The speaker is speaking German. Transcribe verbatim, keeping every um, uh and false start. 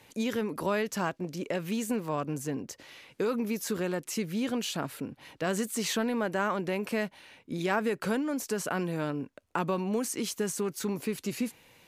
ihre Gräueltaten, die erwiesen worden sind, irgendwie zu relativieren schaffen, da sitze ich schon immer da und denke, ja, wir können uns das anhören, aber muss ich das so zum fifty fifty?